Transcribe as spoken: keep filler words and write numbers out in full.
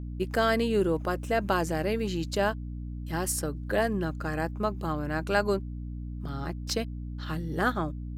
America आनी युरोपांतल्या बाजाराविशींच्या ह्या सगळ्या नकारात्मक भावनांक लागून मातशें हाल्लां हांव.